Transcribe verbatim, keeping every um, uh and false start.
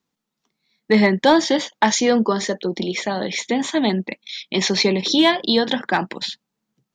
Desde entonces ha sido un concepto utilizado extensamente en sociología y otros campos.